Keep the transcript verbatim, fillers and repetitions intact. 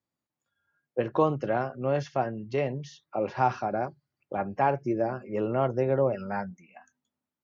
Per contra, no es fan gens al Sàhara, l'Antàrtida i el nord de Groenlàndia.